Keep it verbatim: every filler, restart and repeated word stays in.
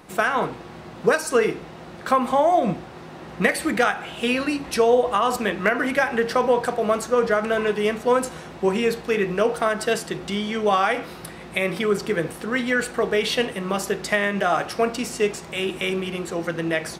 found. Wesley, come home. Next we got Haley Joel Osment. Remember he got into trouble a couple months ago driving under the influence? Well, he has pleaded no contest to D U I, and he was given three years probation and must attend uh, twenty-six A A meetings over the next